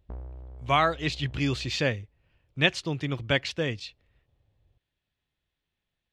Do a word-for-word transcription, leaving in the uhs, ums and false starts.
Waar is Djibril Cissé? Net stond hij nog backstage.